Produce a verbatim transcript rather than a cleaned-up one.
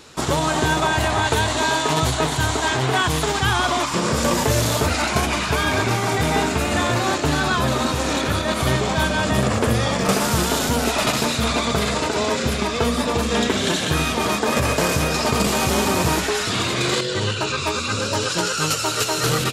Con la barba larga otros andan rasurados, los dedos amontados que miran los clavados, que se encara la entrega. Con mi